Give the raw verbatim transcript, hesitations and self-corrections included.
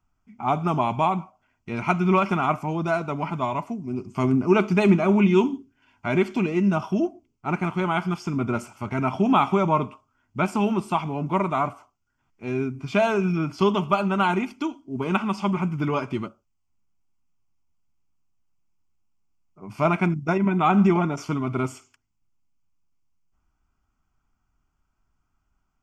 قعدنا مع بعض، يعني لحد دلوقتي انا عارفه هو ده اقدم واحد اعرفه من فمن اولى ابتدائي، من اول يوم عرفته، لان اخوه، انا كان اخويا معايا في نفس المدرسه، فكان اخوه مع اخويا برضه، بس هو مش صاحبه، هو مجرد عارفه. آه، تشاء الصدف بقى ان انا عرفته وبقينا احنا اصحاب لحد دلوقتي بقى. فانا كان دايما عندي ونس في المدرسه.